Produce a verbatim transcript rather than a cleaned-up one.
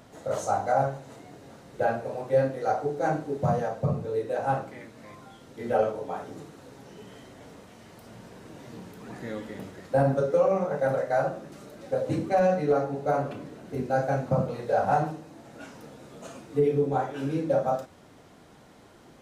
tersangka dan kemudian dilakukan upaya penggeledahan di dalam rumah ini. Oke, oke, oke. Dan betul rekan-rekan, ketika dilakukan tindakan penggeledahan di rumah ini dapat